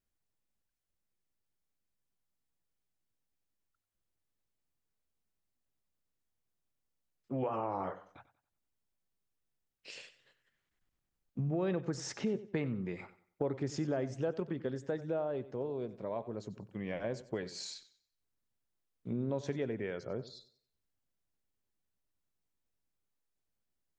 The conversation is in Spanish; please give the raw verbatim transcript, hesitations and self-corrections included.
Wow. Bueno, pues es que depende, porque si la isla tropical está aislada de todo, del trabajo, las oportunidades, pues no sería la idea, ¿sabes?